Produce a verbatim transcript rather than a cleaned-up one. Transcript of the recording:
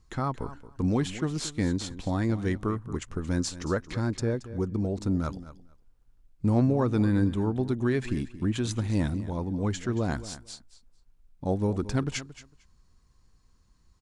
Copper, the moisture of the skin supplying a vapor which prevents direct contact with the molten metal. No more than an endurable degree of heat reaches the hand while the moisture lasts. Although the temperature